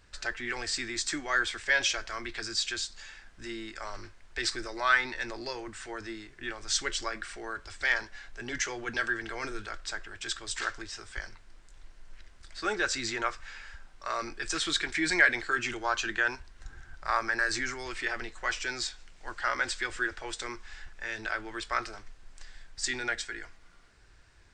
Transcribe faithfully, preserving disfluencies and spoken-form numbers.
detector, you'd only see these two wires for fan shutdown because it's just the um, basically the line and the load for the you know the switch leg for the fan. The neutral would never even go into the duct detector; it just goes directly to the fan. So I think that's easy enough. Um, if this was confusing, I'd encourage you to watch it again. Um, and as usual, if you have any questions or comments, feel free to post them, and I will respond to them. See you in the next video.